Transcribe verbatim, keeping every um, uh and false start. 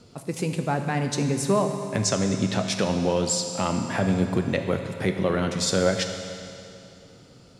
have to think about managing as well. And something that you touched on was um, having a good network of people around you. So actually